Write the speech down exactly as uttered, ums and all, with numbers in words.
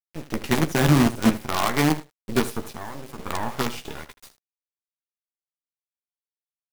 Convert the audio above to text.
Die Kennzeichnung ist eine Frage, die das Vertrauen der Verbraucher stärkt.